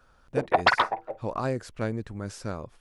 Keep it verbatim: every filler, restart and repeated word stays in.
That is how I explain it to myself.